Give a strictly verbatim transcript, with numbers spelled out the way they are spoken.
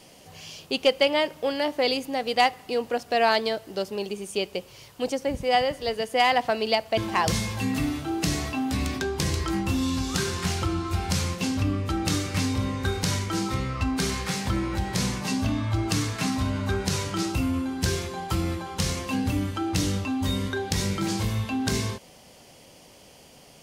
y que tengan una feliz Navidad y un próspero año dos mil diecisiete. Muchas felicidades les desea la familia Pet House.